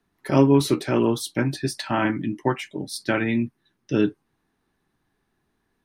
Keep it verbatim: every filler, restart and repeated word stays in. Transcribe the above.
Calvo Sotelo spent his time in Portugal studying the